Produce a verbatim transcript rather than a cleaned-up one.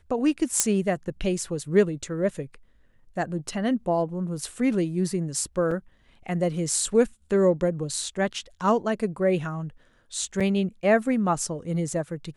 But we could see that the pace was really terrific, that Lieutenant Baldwin was freely using the spur, and that his swift thoroughbred was stretched out like a greyhound, straining every muscle in his effort to